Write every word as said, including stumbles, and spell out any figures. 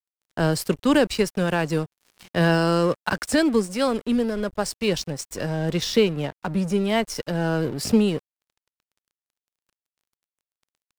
э, структуры общественного радио, э, акцент был сделан именно на поспешность э, решения объединять э, СМИ